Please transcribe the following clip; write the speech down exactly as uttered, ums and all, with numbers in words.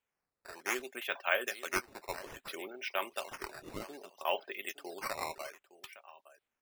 Ein wesentlicher Teil der verlegten Kompositionen stammte aus den frühen und brauchte editorische Arbeit.